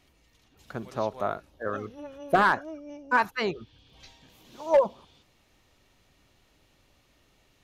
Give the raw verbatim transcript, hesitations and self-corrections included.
Couldn't what tell if that arrow. That! That thing! Oh!